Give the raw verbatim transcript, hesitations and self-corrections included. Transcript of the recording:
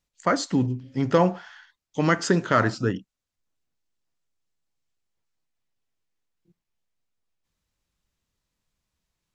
faz tudo. Então, como é que você encara isso daí?